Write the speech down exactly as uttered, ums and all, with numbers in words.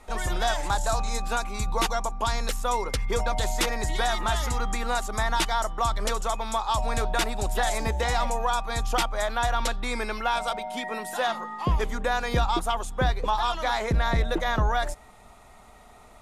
Some left. My doggy a junkie, he go grab a pint of soda. He'll dump that shit in his back. My shooter be lunching, man, I gotta block him. He'll drop him my op when he'll done, he gon' tap. In the day, I'm a rapper and trapper. At night, I'm a demon. Them lives, I be keeping them separate. If you down in your ops, I respect it. My op guy hit now, he look anorexic.